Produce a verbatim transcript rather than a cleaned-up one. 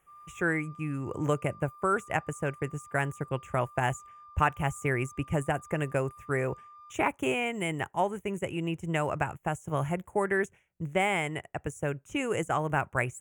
sure you look at the first episode for this Grand Circle Trail Fest podcast series, because that's going to go through check-in and all the things that you need to know about festival headquarters. Then episode two is all about Bryce